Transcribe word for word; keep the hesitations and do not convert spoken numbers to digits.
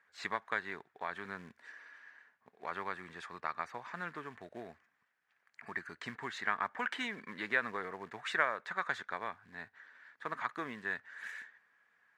집 앞까지 와주는 와줘가지고 이제 저도 나가서 하늘도 좀 보고 우리 그 김폴 씨랑 아 폴킴 얘기하는 거예요. 여러분도 혹시라 착각하실까봐. 네, 저는 가끔 이제